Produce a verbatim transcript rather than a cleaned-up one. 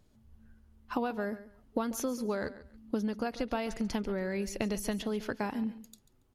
However, Wenzel's work was neglected by his contemporaries and essentially forgotten.